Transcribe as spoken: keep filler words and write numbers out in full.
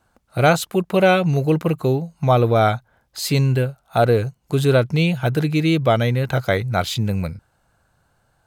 राजपुतफोरा मुगलफोरखौ मालवा, सिन्ध आरो गुजरातनि हादोरगिरि बानायनो थाखाय नारसिनदोंमोन।